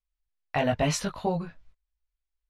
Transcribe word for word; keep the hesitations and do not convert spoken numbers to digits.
Alabasterkrukke.